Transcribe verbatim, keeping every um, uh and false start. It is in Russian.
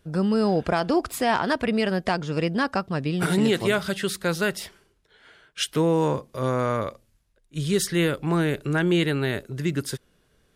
ГМО-продукция, она примерно так же вредна, как мобильный телефон. Нет, я хочу сказать, что э, если мы намерены двигаться